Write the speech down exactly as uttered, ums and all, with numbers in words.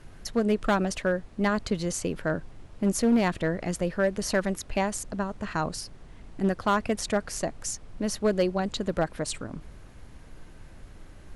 when they promised her not to deceive her. And soon after, as they heard the servants pass about the house, and the clock had struck six, Miss Woodley went to the breakfast-room.